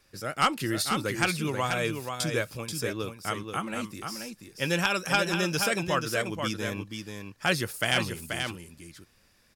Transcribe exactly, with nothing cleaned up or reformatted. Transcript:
I'm curious too. I'm like, curious how did you arrive, like, you arrive to that point to and say, "Look, I'm, I'm an atheist. I'm an atheist." And then how? Does, how and, then, and then the how, second part of that would be then, would be then, how does your family, your family engage with?